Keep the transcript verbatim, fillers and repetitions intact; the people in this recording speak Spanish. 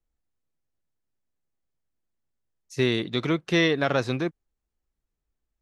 Sí, yo creo que la razón de